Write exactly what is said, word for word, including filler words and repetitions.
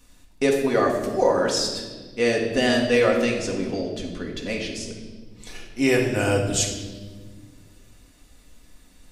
If we are forced, it, then they are things that we hold to pretty tenaciously. In uh, the